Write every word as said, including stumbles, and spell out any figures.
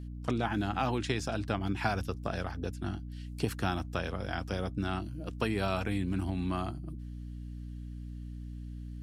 طلعنا أول شيء سألتهم عن حالة الطائرة حقتنا، كيف كانت الطائرة، يعني طائرتنا الطيارين منهم